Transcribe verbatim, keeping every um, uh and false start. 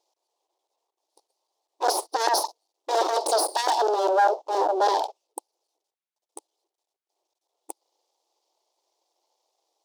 Estás, lo que está en el normal.